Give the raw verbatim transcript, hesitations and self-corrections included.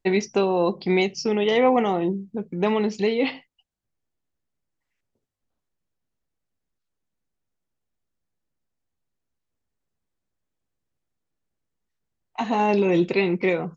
He visto Kimetsu no Yaiba, bueno, el- Demon Slayer. Ajá, lo del tren, creo.